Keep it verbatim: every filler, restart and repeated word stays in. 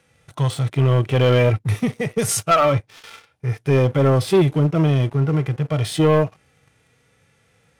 cosas que uno quiere ver, ¿sabes? Este, pero sí, cuéntame, cuéntame qué te pareció.